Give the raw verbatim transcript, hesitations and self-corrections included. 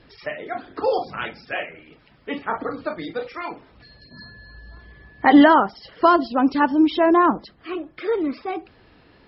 Say? Of course I say. It happens to be the truth. At last, Father's rung to have them shown out. Thank goodness, they're